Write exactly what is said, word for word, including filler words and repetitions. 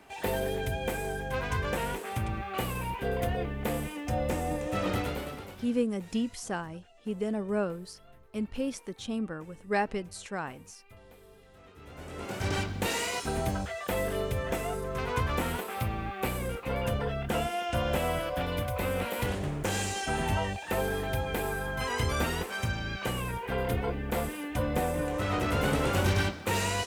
Heaving a deep sigh, he then arose and paced the chamber with rapid strides.